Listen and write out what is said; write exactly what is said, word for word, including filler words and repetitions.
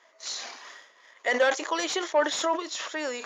And the articulation for the strobe is really